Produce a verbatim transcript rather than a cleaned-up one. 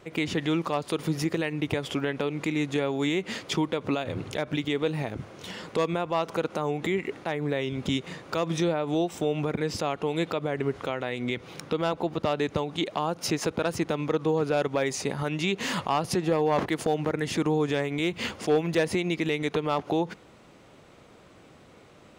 के schedule caste और physical handicap student है उनके लिए जो है वो ये छूट अप्लाई एप्लीकेबल है। तो अब मैं बात करता हूँ कि टाइमलाइन की, कब जो है वो फॉर्म भरने स्टार्ट होंगे, कब एडमिट कार्ड आएंगे। तो मैं आपको बता देता हूँ कि आज से सत्रह सितंबर दो हज़ार बाईस से, हाँ जी आज से जो है वो आपके फॉर्म भरने शुरू हो जाएंगे। फॉर्म जैसे ही निकलेंगे तो मैं आपको